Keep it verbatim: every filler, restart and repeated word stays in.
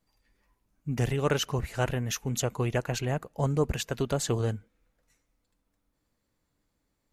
Derrigorrezko bigarren hezkuntzako irakasleak ondo prestatuta zeuden.